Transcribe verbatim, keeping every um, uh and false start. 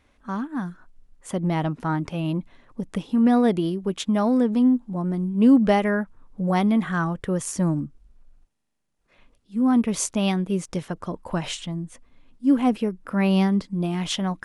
"Ah," said Madame Fontaine, with the humility which no living woman knew better when and how to assume. "You understand these difficult questions. You have your grand national